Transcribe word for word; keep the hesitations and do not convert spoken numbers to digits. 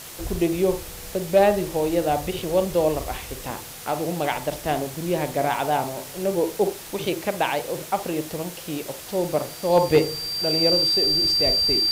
ku dhigiyo badbaadi hooyada bixi one dollar ah xitaa adigu magac dartaan oo guryaha garaacdaan oo inagoo og wixii ka dhacay afar iyo tobankii October Toobe dhalinyaradu si ugu istaagtay